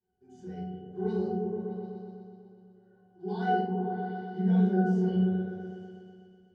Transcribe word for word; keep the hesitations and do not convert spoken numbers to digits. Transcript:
and say, gorilla, lion, you guys are insane.